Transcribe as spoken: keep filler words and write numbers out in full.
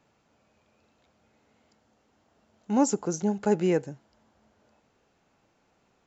музыку с днем победы